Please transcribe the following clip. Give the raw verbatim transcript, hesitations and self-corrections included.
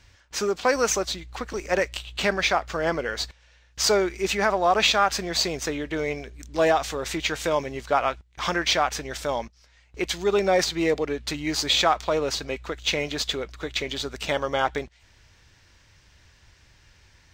So the playlist lets you quickly edit camera shot parameters. So if you have a lot of shots in your scene, say you're doing layout for a feature film and you've got a hundred shots in your film, it's really nice to be able to, to use the shot playlist to make quick changes to it, quick changes to the camera mapping.